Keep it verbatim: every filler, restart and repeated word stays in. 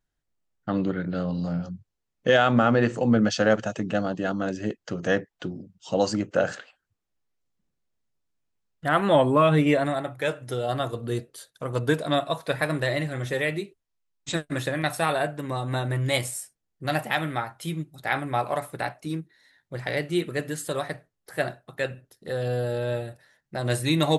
الحمد لله والله يا عم. ايه يا عم، عامل ايه في ام المشاريع بتاعت الجامعه دي يا عم؟ انا زهقت وتعبت وخلاص جبت اخري. يا عم والله انا انا بجد انا غضيت انا غضيت انا اكتر حاجه مضايقاني في المشاريع دي مش المشاريع نفسها على قد ما, ما من الناس. ان انا اتعامل مع التيم واتعامل مع القرف بتاع التيم والحاجات دي بجد لسه الواحد اتخنق بجد. آه... لا، نازلين اهو